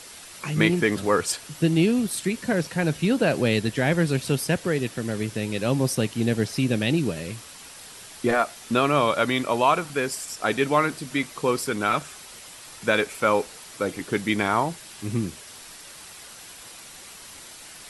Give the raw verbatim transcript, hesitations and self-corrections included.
I make mean, things worse. The new streetcars kind of feel that way. The drivers are so separated from everything. It almost like you never see them anyway. Yeah, no, no. I mean, a lot of this, I did want it to be close enough that it felt like it could be now. Mm-hmm.